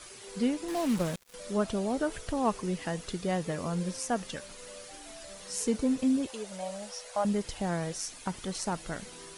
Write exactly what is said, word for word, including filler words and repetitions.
Do you remember what a lot of talk we had together on this subject? Sitting in the evenings on the terrace after supper,